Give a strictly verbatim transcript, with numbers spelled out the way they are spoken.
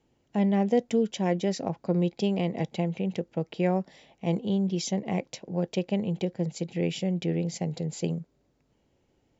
Another two charges of committing and attempting to procure an indecent act were taken into consideration during sentencing